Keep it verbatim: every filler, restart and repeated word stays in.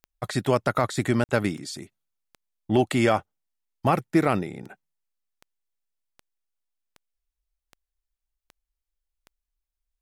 kaksituhattakaksikymmentäviisi. Lukija Martti Ranin.